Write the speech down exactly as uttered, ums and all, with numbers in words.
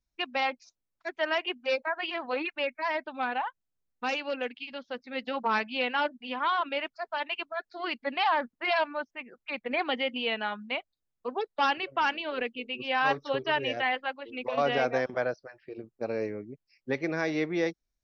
के बैठ पता चला कि बेटा तो ये वही बेटा है तुम्हारा। भाई वो लड़की तो सच में जो भागी है ना, और यहाँ मेरे पास आने के बाद तो वो इतने हंसे, हम उससे उसके इतने मजे लिए ना हमने। और वो पानी पानी हो रखी थी कि उसको यार छोड़ सोचा दो नहीं यार। था ऐसा कुछ निकल बहुत ज्यादा जाएगा। एम्बेरसमेंट फील कर रही होगी। लेकिन हाँ, ये भी है